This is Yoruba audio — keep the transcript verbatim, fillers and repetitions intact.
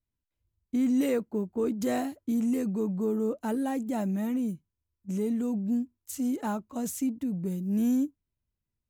Ilé kòkó jẹ́ ilé gogoro alájà mẹ́rìnlélógún tí a kọ́ sí Dùgbẹ̀ ní